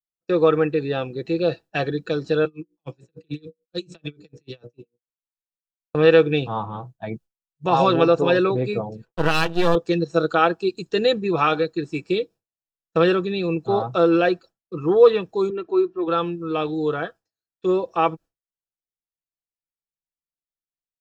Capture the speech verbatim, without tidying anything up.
तो government exam के, ठीक है? एग्रीकल्चरल ऑफ़िसर के लिए कई सारी वैकेंसी आती है। समझ रहे हो कि नहीं? हाँ, हाँ, राइट। हाँ, बहुत वो मतलब समझ तो लो देख कि रहा हूँ। राज्य और केंद्र सरकार के इतने विभाग हैं कृषि के, समझ रहे हो कि नहीं? उनको हाँ। अ, लाइक रोज़ कोई न कोई प्रोग्राम लागू हो रहा है, तो आप